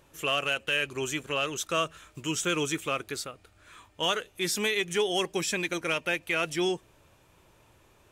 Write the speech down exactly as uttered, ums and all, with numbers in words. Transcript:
Flower रहता है, रोजी फ्लावर, उसका दूसरे रोजी फ्लावर के साथ। और इसमें एक जो और क्वेश्चन निकल कर आता है, क्या जो